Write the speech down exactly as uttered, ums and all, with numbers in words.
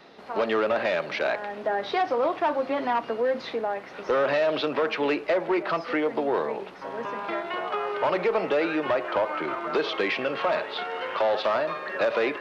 when you're in a ham shack. And uh, she has a little trouble getting out the words she likes to say. There are hams in virtually every country of the world. So listen carefully. On a given day, you might talk to this station in France. Call sign F eight